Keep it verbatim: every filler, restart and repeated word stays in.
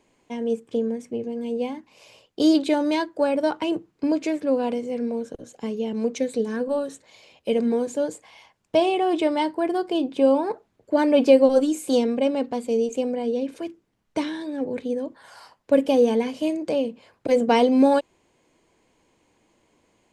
a mis primos viven allá. Y yo me acuerdo, hay muchos lugares hermosos allá, muchos lagos hermosos, pero yo me acuerdo que yo, cuando llegó diciembre, me pasé diciembre allá y fue tan aburrido porque allá la gente pues va al mall